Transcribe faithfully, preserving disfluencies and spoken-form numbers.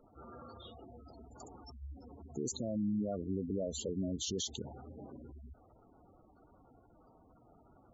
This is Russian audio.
Песня «Я влюблялся в мальчишки».